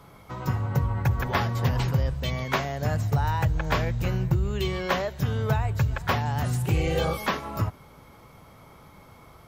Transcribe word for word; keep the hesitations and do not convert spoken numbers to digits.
Watch her flipping and a sliding, working booty left to right. She's got skills.